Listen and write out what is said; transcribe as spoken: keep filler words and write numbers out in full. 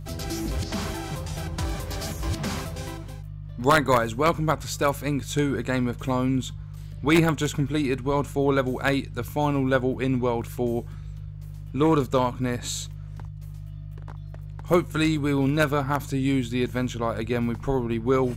Right guys, welcome back to Stealth Incorporated two, a game of clones. We have just completed World four level eight, the final level in World four, Lord of Darkness. Hopefully we will never have to use the Adventure Light again. We probably will,